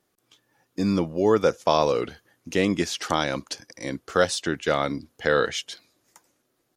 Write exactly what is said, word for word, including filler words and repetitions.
In the war that followed, Genghis triumphed and Prester John perished.